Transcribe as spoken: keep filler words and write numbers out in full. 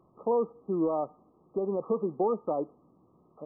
close to uh, getting a perfect bore site